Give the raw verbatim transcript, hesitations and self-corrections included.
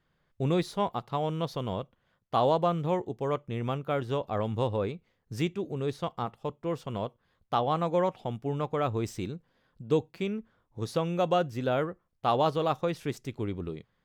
ঊনৈছশ আঠাৱন্ন চনত টাৱা বান্ধৰ ওপৰত নিৰ্মাণ কাৰ্য আৰম্ভ হয়, যিটো ঊনৈছশ আঠসত্তৰ চনত টাৱা নগৰত সম্পূৰ্ণ কৰা হৈছিল, দক্ষিণ হোচঙ্গাবাদ জিলাৰ টাৱা জলাশয় সৃষ্টি কৰিবলৈ।